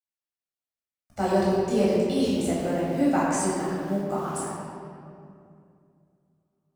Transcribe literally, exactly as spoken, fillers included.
Tai jotkut tietyt ihmiset, joiden hyväksymä mukaansa.